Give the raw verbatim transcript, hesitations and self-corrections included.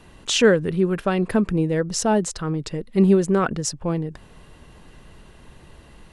sure that he would find company there besides Tommy Tit, and he was not disappointed.